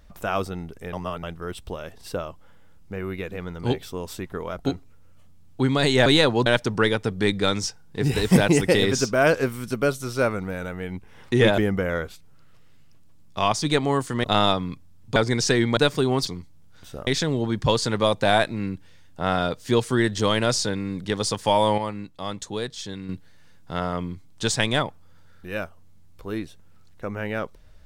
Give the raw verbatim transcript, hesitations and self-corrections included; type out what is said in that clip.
thousand in online verse play. So maybe we get him in the mix, a little secret weapon. We might, yeah. But yeah, we'll have to break out the big guns if if that's yeah, the case. If it's, a ba- if it's a best of seven, man, I mean, yeah. we'd be embarrassed. Also, get more information. Um, but I was going to say, we might definitely want some information. We'll be posting about that, and uh, feel free to join us and give us a follow on, on Twitch and um, just hang out. Yeah, please. Come hang out.